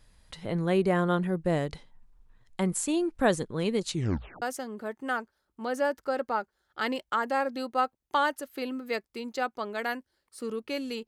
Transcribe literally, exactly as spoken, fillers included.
and lay down on her bed, and seeing presently that she संघटनाक मजत करपाक आनी आदार दिवपाक पांच फिल्म व्यक्तींच्या पंगडान सुरू केल्ली